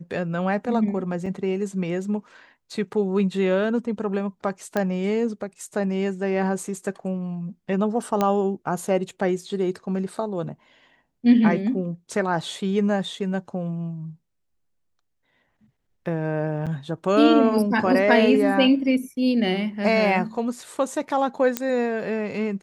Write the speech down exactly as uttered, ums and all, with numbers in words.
eh, não é pela cor, Uhum. mas entre eles mesmo. Tipo, o indiano tem problema com o paquistanês, o paquistanês daí é racista com. Eu não vou falar o- a série de países direito, como ele falou, né? Aí Uhum. com, sei lá, China, China com ah, Sim, os, Japão, pa- os países Coreia. entre si, né? É, Aham. como se fosse aquela coisa. é, é,